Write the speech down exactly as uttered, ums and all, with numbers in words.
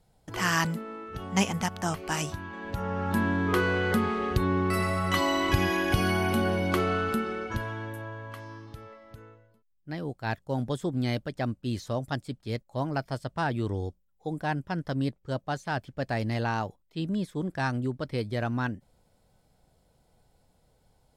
ทานในอันดับต่อไปในโอกาสกองประชุมใหญ่ประจำปีสองพันสิบเจ็ดของรัฐสภายุโรปองค์การพันธมิตรเพื่อประชาธิปไตยในลาวที่มีศูนย์กลางอยู่ประเทศเยอรมัน